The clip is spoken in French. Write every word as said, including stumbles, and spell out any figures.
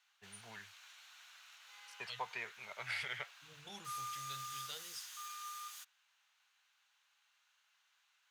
Une boule. C'était trois P. Non. Une boule, faut que tu me donnes plus d'indices.